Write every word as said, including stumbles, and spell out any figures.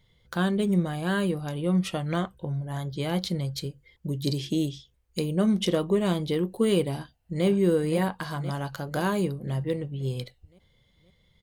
kandi enyima yaayo hariyo omushana omu rangi ya kinekye gugiri haihi. Eine omukira gw'erangi erikwera n'ebyoya aha maraka gaayo nabyo nibyera.